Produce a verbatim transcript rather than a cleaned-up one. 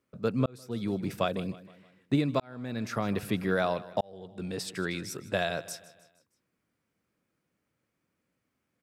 but mostly you will be fighting the environment and trying to figure out all of the mysteries that